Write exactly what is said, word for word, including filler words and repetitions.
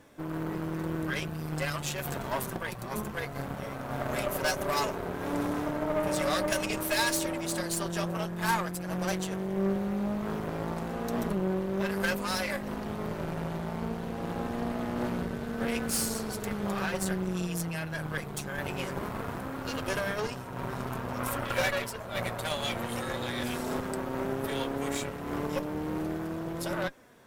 Brake, downshift, off the brake, off the brake. Okay. Wait for that throttle. Because you are coming in faster, and if you start still jumping on power, it's going to bite you. Let it rev higher. Brakes, stay wide, start easing out of that brake, turning in. A little bit early. Yeah, I, can, I can tell I was early and feel it pushing. Yep. It's alright.